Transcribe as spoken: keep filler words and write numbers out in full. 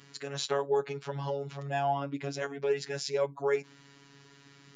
is going to start working from home from now on because everybody's going to see how great